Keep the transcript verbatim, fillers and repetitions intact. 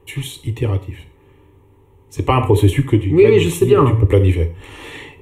processus itératif. C'est pas un processus que tu, oui, oui, je sais bien. tu peux planifier.